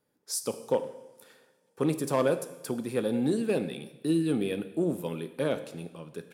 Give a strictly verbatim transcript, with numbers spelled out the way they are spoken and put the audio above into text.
Stockholm. På nittiotalet tog det hela en ny vändning i och med en ovanlig ökning av depression.